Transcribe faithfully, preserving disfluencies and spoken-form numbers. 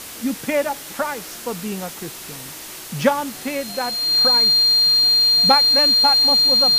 You paid a price for being a Christian. John paid that price. Back then, Patmos was a